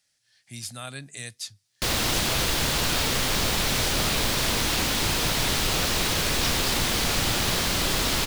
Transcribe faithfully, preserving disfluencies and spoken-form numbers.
He's not an it.